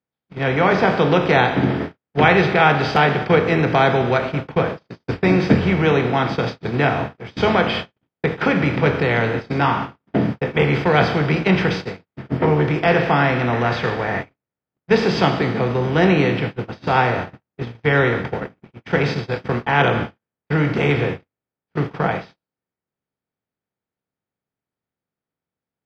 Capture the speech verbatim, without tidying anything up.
You know, you always have to look at, why does God decide to put in the Bible what he puts? It's the things that he really wants us to know. There's so much that could be put there that's not, that maybe for us would be interesting or would be edifying in a lesser way. This is something, though, the lineage of the Messiah is very important. He traces it from Adam through David, through Christ.